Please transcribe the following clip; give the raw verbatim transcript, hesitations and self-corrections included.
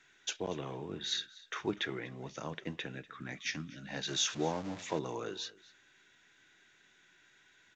Swallow is twittering without internet connection and has a swarm of followers.